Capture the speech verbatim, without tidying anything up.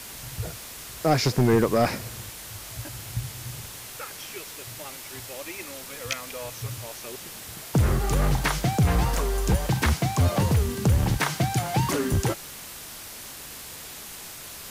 That's just the moon up there. That's just a planetary body in orbit around our, our solar system.